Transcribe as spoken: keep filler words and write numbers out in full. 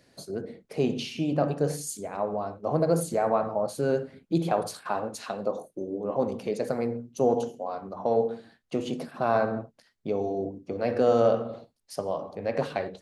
时可以去到一个峡湾，然后那个峡湾哦是一条长长的湖，然后你可以在上面坐船，然后就去看有有那个什么有那个海